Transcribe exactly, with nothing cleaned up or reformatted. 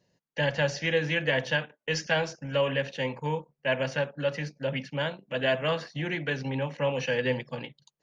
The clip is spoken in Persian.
در تصویر زیر در چپ استانیسلاو لفچنکو، در وسط لاتیس لاویتمن و در راست یوری بزمینوف را مشاهده می‌کنید.